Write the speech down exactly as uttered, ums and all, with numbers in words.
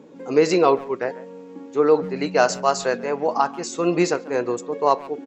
Amazing output है। जो लोग दिल्ली के आसपास रहते हैं वो आके सुन भी सकते हैं दोस्तों, तो आपको